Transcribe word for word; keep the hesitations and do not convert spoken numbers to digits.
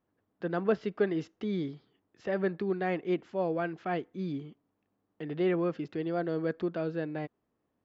the number sequence is T seven two nine eight four one five E and the date of birth is twenty one November two thousand and nine